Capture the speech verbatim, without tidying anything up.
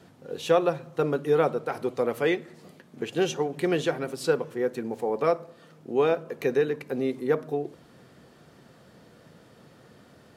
إن شاء الله تم الإرادة تحت الطرفين باش ننجحوا كما نجحنا في السابق في هذه المفاوضات، وكذلك أن يبقوا